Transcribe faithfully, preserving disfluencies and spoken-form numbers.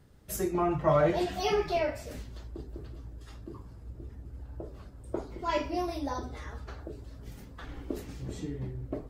Sigmund Freud. And favorite character. Who I really love now.